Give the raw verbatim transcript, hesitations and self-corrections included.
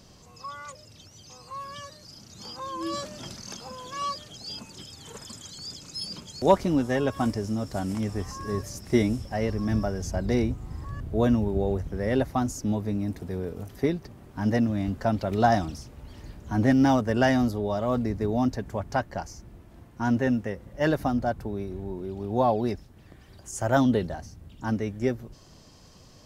Walking with the elephant is not an easy thing. I remember there's a day when we were with the elephants moving into the field, and then we encountered lions. And then now the lions were already, they wanted to attack us. And then the elephant that we, we, we were with surrounded us, and they gave